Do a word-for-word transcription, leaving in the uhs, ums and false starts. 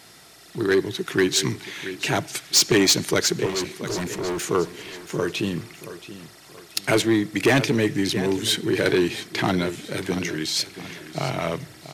we were able to create some cap space and flexibility going forward for, for our team. As we began to make these moves, we had a ton of, of injuries. Uh,